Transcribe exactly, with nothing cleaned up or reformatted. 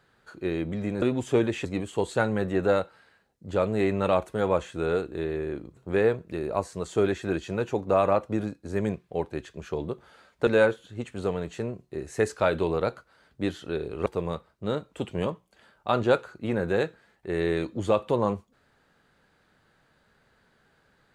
E, bildiğiniz gibi bu söyleşi gibi sosyal medyada canlı yayınlar artmaya başladı e, ve e, aslında söyleşiler için de çok daha rahat bir zemin ortaya çıkmış oldu. Tabii hiçbir zaman için e, ses kaydı olarak bir e, rakamını tutmuyor. Ancak yine de e, uzakta olan